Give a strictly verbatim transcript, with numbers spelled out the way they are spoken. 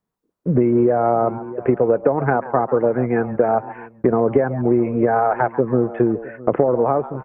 the, um, the people that don't have proper living. And, uh, you know, again, we uh, have to move to affordable housing